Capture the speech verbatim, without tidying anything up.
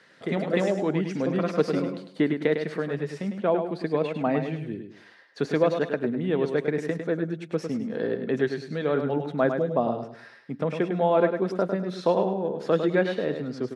Tem um, tem um algoritmo ali, tipo assim, que ele quer te fornecer sempre algo que você goste mais de ver. Se você gosta de academia, você vai querer sempre ver do tipo assim, é, exercícios melhores, malucos mais bombados. Então chega uma hora que você está vendo só, só gigachete no seu